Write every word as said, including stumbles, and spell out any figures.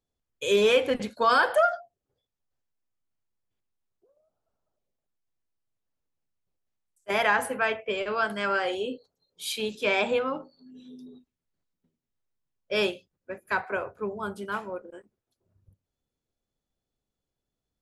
Eita, de quanto? Será se vai ter o anel aí? Chiquérrimo. Ei, vai ficar pro, pro um ano de namoro, né?